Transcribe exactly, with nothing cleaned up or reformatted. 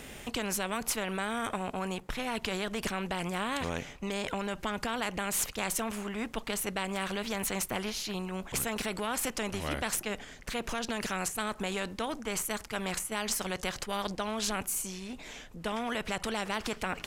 que nous avons actuellement, on, on est prêt à accueillir des grandes bannières, ouais. mais on n'a pas encore la densification voulue pour que ces bannières-là viennent s'installer chez nous. Ouais. Saint-Grégoire, c'est un défi ouais. parce que très proche d'un grand centre, mais il y a d'autres dessertes commerciales sur le territoire, dont Gentilly, dont le plateau Laval qui est en,